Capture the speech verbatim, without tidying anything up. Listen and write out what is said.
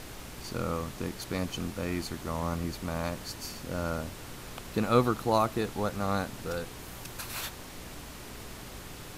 So the expansion bays are gone. He's maxed. Uh, can overclock it, whatnot, but